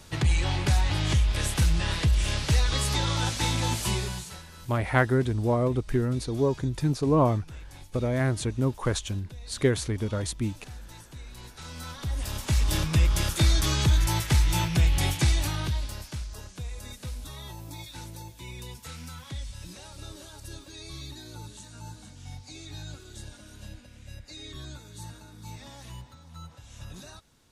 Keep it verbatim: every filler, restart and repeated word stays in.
My haggard and wild appearance awoke intense alarm, but I answered no question, scarcely did I speak.